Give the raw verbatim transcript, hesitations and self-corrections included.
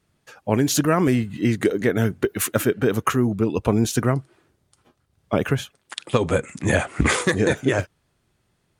on Instagram. He, he's getting a bit, a bit of a crew built up on Instagram. Right, Chris? A little bit, yeah. Yeah. yeah.